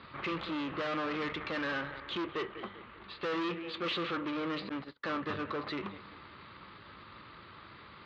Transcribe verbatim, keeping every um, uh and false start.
pinky down over here to kind of keep it steady, especially for beginners since it's kind of difficult to